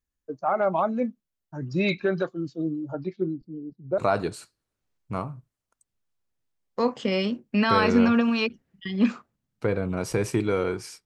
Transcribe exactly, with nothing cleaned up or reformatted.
تعالى يا معلم، هديك انت في في- هديك في في الدرس. Rayos, ¿no? Ok, no, es un Pero, nombre muy extraño. pero no sé si los,